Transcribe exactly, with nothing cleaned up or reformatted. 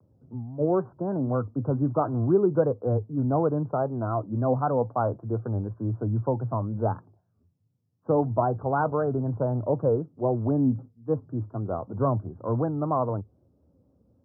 more scanning work because you've gotten really good at it. You know it inside and out. You know how to apply it to different industries, so you focus on that. So by collaborating and saying, okay, well, when this piece comes out, the drone piece, or when the modeling,